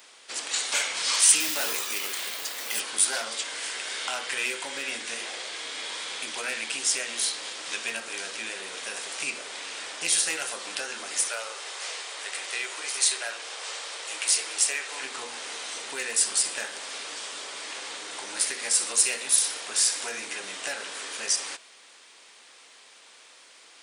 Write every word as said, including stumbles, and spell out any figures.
Sin embargo, el, el juzgado ha creído conveniente imponerle quince años de pena privativa de libertad efectiva. Eso está en la facultad del magistrado de criterio jurisdiccional, en que si el Ministerio Público puede solicitar, como en este caso doce años, pues puede incrementar lo que ofrece.